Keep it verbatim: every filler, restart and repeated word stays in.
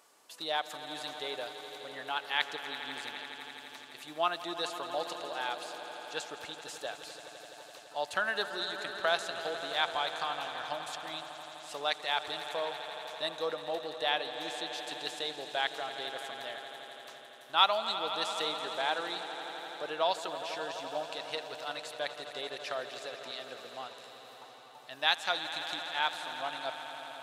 It's the app from using data when you're not actively using it. If you want to do this for multiple apps, just repeat the steps. Alternatively, you can press and hold the app icon on your home screen, select App Info, then go to Mobile Data Usage to disable background data from there. Not only will this save your battery, but it also ensures you won't get hit with unexpected data charges at the end of the month. And that's how you can keep apps from running up